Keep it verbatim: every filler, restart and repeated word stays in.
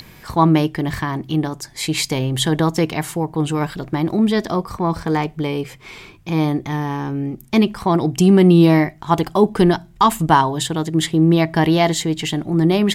gewoon mee kunnen gaan in dat systeem. Zodat ik ervoor kon zorgen dat mijn omzet ook gewoon gelijk bleef. En, um, en ik gewoon op die manier had ik ook kunnen afbouwen. Zodat ik misschien meer carrière switchers en ondernemers